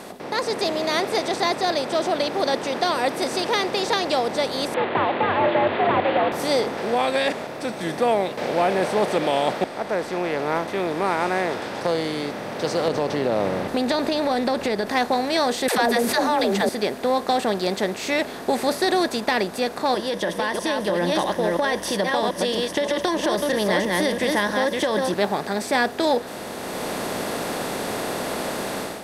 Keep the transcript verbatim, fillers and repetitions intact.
当时几名男子就是在这里做出离谱的举动，而仔细看地上有着疑似倒下而流出来的油渍。我咧，这举动我还能说什么？啊，得修养啊，修养嘛，安尼可以就是恶作剧的。民众听闻都觉得太荒谬。事发在四号凌晨四点多，高雄盐埕区五福四路及大里街口，业者发现有人搞破坏，气得报警，追逐动手，四名男子聚餐喝酒，即被黄汤下肚。